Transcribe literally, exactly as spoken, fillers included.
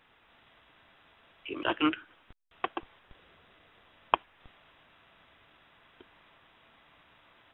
Give me a second.